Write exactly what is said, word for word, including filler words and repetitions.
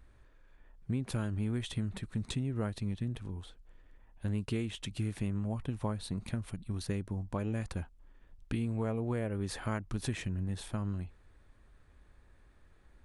Meantime, he wished him to continue writing at intervals, and engaged to give him what advice and comfort he was able by letter, being well aware of his hard position in his family.